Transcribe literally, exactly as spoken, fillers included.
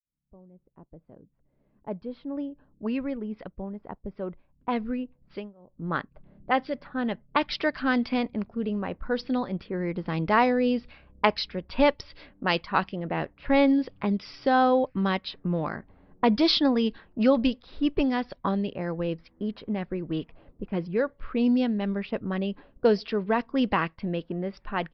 bonus episodes. Additionally, we release a bonus episode every single month. That's a ton of extra content, including my personal interior design diaries, extra tips, my talking about trends, and so much more. Additionally, you'll be keeping us on the airwaves each and every week because your premium membership money goes directly back to making this podcast